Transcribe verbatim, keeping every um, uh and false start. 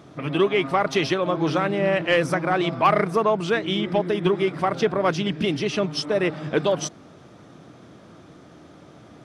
W drugiej kwarcie zielonogórzanie zagrali bardzo dobrze i po tej drugiej kwarcie prowadzili pięćdziesiąt cztery do czterech.